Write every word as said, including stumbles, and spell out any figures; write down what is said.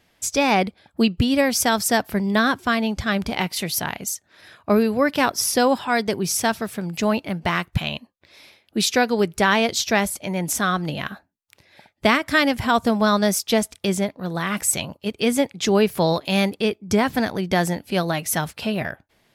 Instead, we beat ourselves up for not finding time to exercise, or we work out so hard that we suffer from joint and back pain. We struggle with diet, stress, and insomnia. That kind of health and wellness just isn't relaxing. It isn't joyful, and it definitely doesn't feel like self-care.